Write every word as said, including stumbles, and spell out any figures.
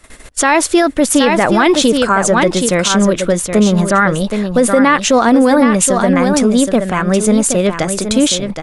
Sarsfield perceived Sarsfield that one chief cause of the desertion, which was thinning his army, was the natural unwillingness of the men to leave their families in a state of destitution.